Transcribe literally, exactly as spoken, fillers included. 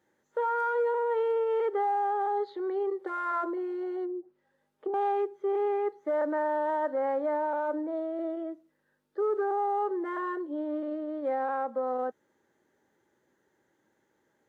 Szája édes, mint a méz, két szép szeme rejám néz, tudom, nem hiába.